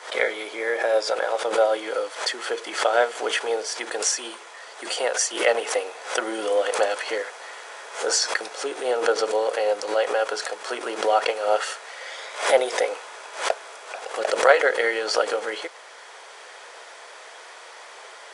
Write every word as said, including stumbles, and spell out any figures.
area here has an alpha value of two fifty-five, which means you can see, you can't see anything through the light map here. This is completely invisible, and the light map is completely blocking off anything. But the brighter areas, like over here,